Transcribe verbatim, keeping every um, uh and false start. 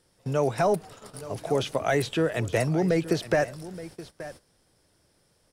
No help, of course, for Eyster, and Ben will make this bet.